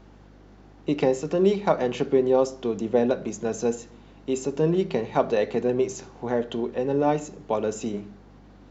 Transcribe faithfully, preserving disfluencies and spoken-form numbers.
It can certainly help entrepreneurs to develop businesses. It certainly can help the academics who have to analyse policy.